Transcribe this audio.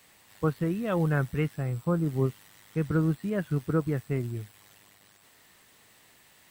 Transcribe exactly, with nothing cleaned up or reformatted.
Poseía una empresa en Hollywood que producía su propia serie.